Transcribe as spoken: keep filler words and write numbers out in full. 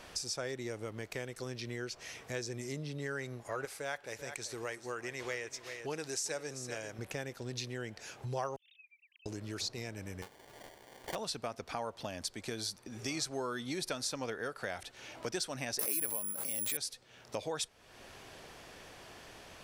Society of uh, Mechanical Engineers as an engineering artifact, I think is the right word. Anyway, it's one of the seven uh, mechanical engineering marvels, and you're standing in it. Tell us about the power plants, because these were used on some other aircraft, but this one has eight of them, and just the horse